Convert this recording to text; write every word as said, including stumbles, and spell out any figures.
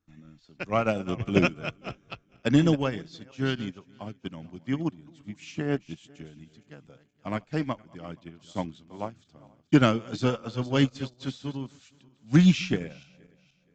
You know, so right out of the blue there. And in a way, it's a journey that I've been on with the audience. We've shared this journey together. And I came up with the idea of Songs of a Lifetime, you know, as a, as a way to, to sort of reshare